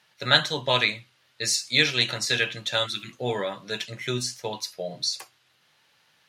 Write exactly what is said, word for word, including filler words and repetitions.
The mental body is usually considered in terms of an aura that includes thought forms.